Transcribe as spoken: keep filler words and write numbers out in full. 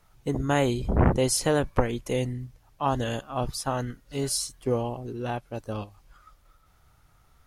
In May, they celebrate in honor of San Isidro Labrador.